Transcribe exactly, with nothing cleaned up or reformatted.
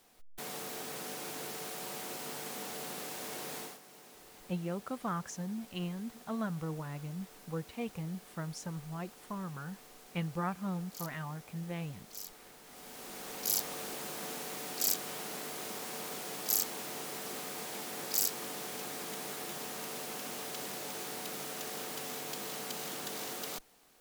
A yoke of oxen and a lumber wagon were taken from some white farmer and brought home for our conveyance.